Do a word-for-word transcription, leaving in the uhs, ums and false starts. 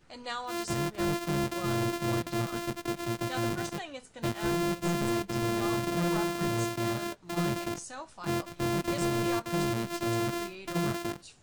And now I'm just going to be able to click run one time. Now the first thing it's going to ask me, since I did not put a reference in my Excel file, it gives me the opportunity to create a reference